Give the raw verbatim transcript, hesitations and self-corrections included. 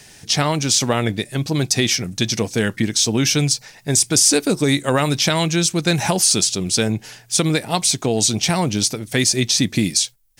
challenges surrounding the implementation of digital therapeutic solutions, and specifically around the challenges within health systems and some of the obstacles and challenges that face H C Ps.